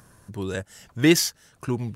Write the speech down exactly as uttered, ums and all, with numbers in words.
Hvis klubben